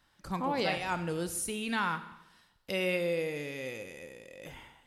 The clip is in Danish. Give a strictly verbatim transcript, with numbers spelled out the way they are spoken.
konkurrere oh, ja. om noget senere. Øh,